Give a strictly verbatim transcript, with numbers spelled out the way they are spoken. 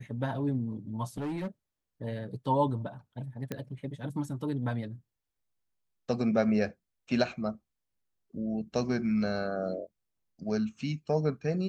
بحبها قوي مصريه. آه، الطواجن بقى، عارف حاجات الاكل اللي بحبش، عارف مثلا طاجن الباميه ده. طاجن بامية، في لحمة، وطاجن آه، وفي طاجن تاني